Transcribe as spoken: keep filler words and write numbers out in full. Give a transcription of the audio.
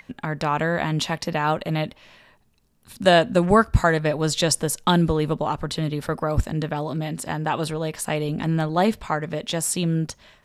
our daughter and checked it out. And it the the work part of it was just this unbelievable opportunity for growth and development. And that was really exciting. And the life part of it just seemed